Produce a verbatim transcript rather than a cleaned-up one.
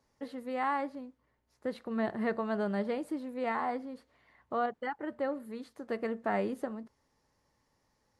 de viagem? Você está recomendando agências de viagens? Ou até para ter o visto daquele país? É muito.